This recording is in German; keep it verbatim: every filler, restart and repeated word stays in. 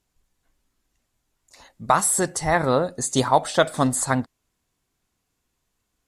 Basse-Terre ist die Hauptstadt von Sankt